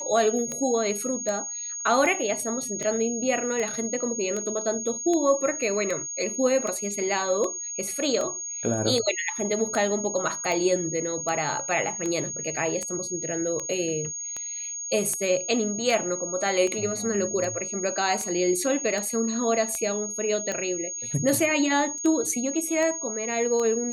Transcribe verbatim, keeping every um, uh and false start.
o algún jugo de fruta. Ahora que ya estamos entrando en invierno, la gente como que ya no toma tanto jugo porque, bueno, el jugo de por sí es helado, es frío, y Claro. bueno, la gente busca algo un poco más caliente, ¿no? Para, para las mañanas, porque acá ya estamos entrando eh, este, en invierno como tal, el clima es una locura. Por ejemplo, acaba de salir el sol, pero hace unas horas hacía un frío terrible. No sé, allá tú, si yo quisiera comer algo, algún